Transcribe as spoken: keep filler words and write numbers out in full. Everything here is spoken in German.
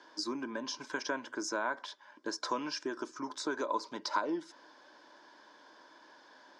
gesunde Menschenverstand gesagt, dass tonnenschwere Flugzeuge aus Metall